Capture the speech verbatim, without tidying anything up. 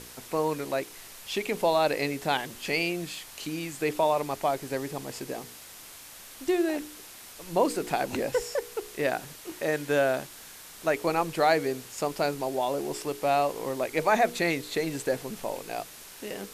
my phone, and like shit can fall out at any time. Change, keys, they fall out of my pockets every time I sit down. Do they? Most of the time, yes. Yeah. And uh, like when I'm driving, sometimes my wallet will slip out, or like if I have change, change is definitely falling out. Yeah.